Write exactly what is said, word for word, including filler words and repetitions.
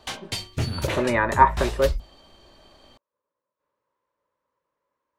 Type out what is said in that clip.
تكون يعني احسن شوي.